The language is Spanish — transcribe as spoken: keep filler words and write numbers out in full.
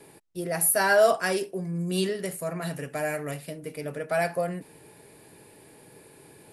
Y el asado, hay un mil de formas de prepararlo. Hay gente que lo prepara con